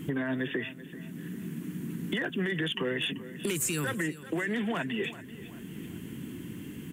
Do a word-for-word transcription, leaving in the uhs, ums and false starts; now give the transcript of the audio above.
You know, and they say, you have to make this correction. Me too. When you want it.